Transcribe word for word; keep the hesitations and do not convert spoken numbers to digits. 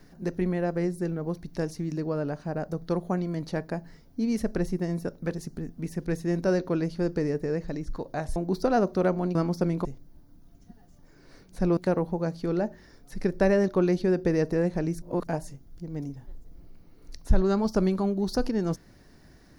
de primera vez del nuevo Hospital Civil de Guadalajara, doctor Juan I. Menchaca, y vicepresidenta, vicepresidenta del Colegio de Pediatría de Jalisco. Con gusto a la doctora Mónica. Vamos también con Salud Rojo Gagiola, secretaria del Colegio de Pediatría de Jalisco. A C E. Bienvenida. Saludamos también con gusto a quienes nos